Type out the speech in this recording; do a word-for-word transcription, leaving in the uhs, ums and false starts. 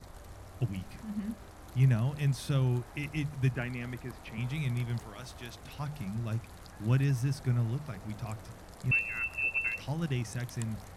a week. Mm-hmm. You know, and so it, it the dynamic is changing, and even for us just talking, like, what is this going to look like? We talked, you know, holiday sex, and